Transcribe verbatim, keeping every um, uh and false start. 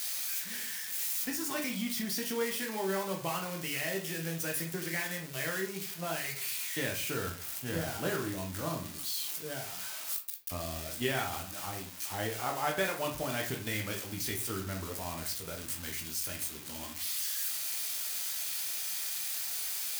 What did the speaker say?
This is like a U two situation where we all know Bono and The Edge, and then I think there's a guy named Larry. Like, yeah, sure, yeah, yeah. Larry on drums. Yeah. Uh, yeah, I, I, I bet at one point I could name at least a third member of Onyx, but that information is thankfully gone.